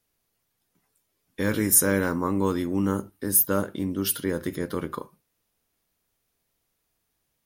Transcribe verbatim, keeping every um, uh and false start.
Herri izaera emango diguna ez da industriatik etorriko.